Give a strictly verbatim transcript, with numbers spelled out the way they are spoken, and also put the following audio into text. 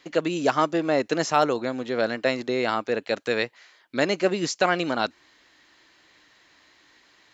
کبھی یہاں پہ میں اتنے سال ہو گئے مجھے ویلنٹائنس ڈے یہاں پہ کرتے ہوئے، میں نے کبھی اس طرح نہیں منا